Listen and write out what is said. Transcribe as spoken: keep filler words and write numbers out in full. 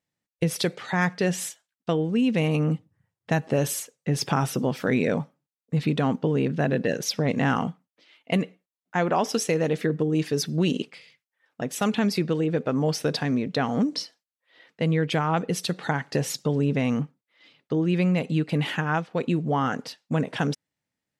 is to practice believing that this is possible for you if you don't believe that it is right now. And I would also say that if your belief is weak, like sometimes you believe it, but most of the time you don't, then your job is to practice believing, believing that you can have what you want when it comes